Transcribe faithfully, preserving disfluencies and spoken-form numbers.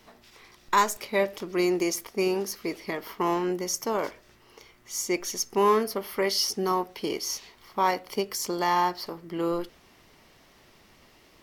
Ask her to bring these things with her from the store. Six spoons of fresh snow peas, five thick slabs of blue